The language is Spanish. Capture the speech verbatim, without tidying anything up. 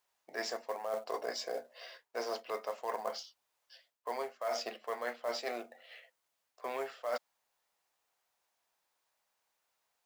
de ese formato, de, ese, de esas plataformas. Fue muy fácil, fue muy fácil, fue muy fácil